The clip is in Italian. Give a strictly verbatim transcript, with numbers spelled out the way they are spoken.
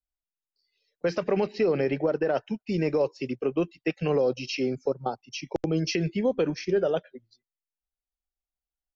Questa promozione riguarderà tutti i negozi di prodotti tecnologici e informatici come incentivo per uscire dalla crisi.